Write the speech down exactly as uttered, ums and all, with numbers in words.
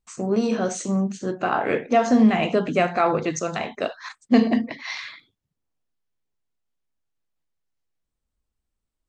福利和薪资吧，要是哪一个比较高，我就做哪一个。